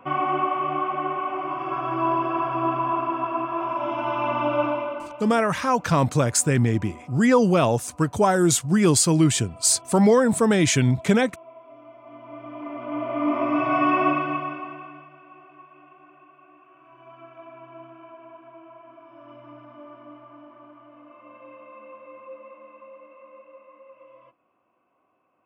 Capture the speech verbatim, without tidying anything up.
No matter how complex they may be, real wealth requires real solutions. For more information, connect.